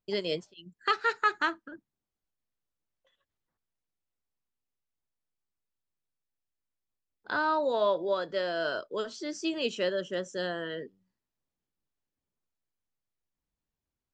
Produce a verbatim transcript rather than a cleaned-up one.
你很年轻，哈哈哈哈。啊，我我的我是心理学的学生。